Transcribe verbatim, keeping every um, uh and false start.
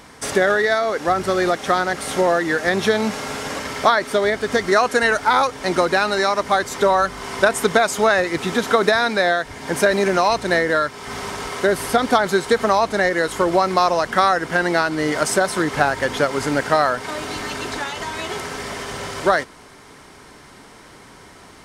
Stereo, it runs all the electronics for your engine. Alright, so we have to take the alternator out and go down to the auto parts store. That's the best way. If you just go down there and say I need an alternator, there's sometimes there's different alternators for one model of car depending on the accessory package that was in the car. Oh, you mean like you tried already? Right.